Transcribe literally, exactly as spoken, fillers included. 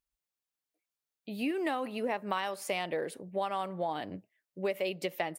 You know you have Miles Sanders one-on-one with a defense